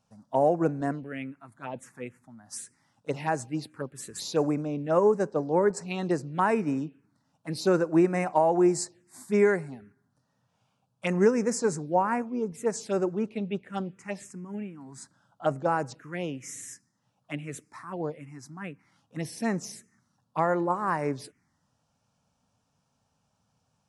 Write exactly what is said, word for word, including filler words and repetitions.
all remembering of God's faithfulness. It has these purposes. So we may know that the Lord's hand is mighty, and so that we may always fear him. And really, this is why we exist, so that we can become testimonials of God's grace and his power and his might. In a sense, our lives